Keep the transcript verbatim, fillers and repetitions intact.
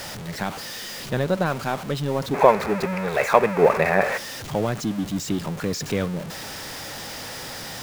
นะครับอย่างไรก็ตามครับไม่ใช่ว่าทุกกองทุนจะมีเงินไหลเข้าเป็นบวกนะฮะเพราะว่า จี บี ที ซี ของ Grayscale เนี่ย